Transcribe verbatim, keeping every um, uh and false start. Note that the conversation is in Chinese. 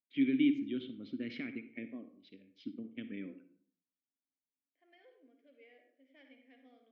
举个例子，有什么是在夏天开放的一些是冬天没有的？它没有什么特别在夏天开放的东西。